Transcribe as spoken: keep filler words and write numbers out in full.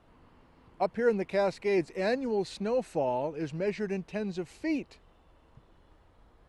Up here in the Cascades, annual snowfall is measured in tens of feet.